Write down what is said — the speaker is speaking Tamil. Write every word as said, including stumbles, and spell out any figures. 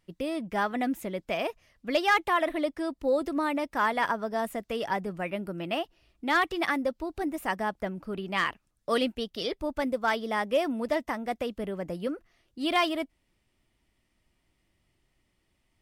கவனம் செலுத்த விளையாட்டாளர்களுக்கு போதுமான கால அவகாசத்தை அது வழங்கும் என நாட்டின் அந்த பூப்பந்து சகாப்தம் கூறினார். ஒலிம்பிக்கில் பூப்பந்து வாயிலாக முதல் தங்கத்தை பெறுவதையும் ஈராயிரத்து